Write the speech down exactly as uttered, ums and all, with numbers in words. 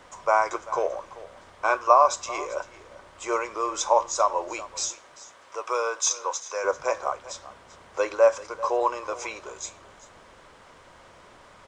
bag of corn. And last year, during those hot summer weeks, the birds lost their appetite. They left the corn in the feeders.